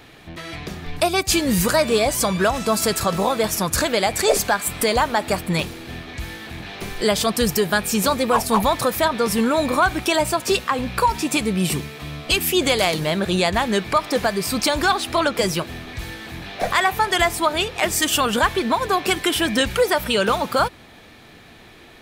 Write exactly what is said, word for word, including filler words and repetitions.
Elle est une vraie déesse en blanc dans cette robe renversante révélatrice par Stella McCartney. La chanteuse de vingt-six ans dévoile son ventre ferme dans une longue robe qu'elle a sortie à une quantité de bijoux. Et fidèle à elle-même, Rihanna ne porte pas de soutien-gorge pour l'occasion. À la fin de la soirée, elle se change rapidement dans quelque chose de plus affriolant encore.